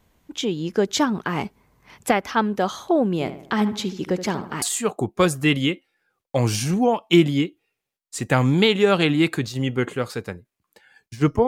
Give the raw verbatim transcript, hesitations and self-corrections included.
置一个障碍，在他们的后面安置一个障碍。Sûr qu'au poste d'ailier, en jouant ailier, c'est un meilleur ailier que Jimmy Butler cette année. Je pense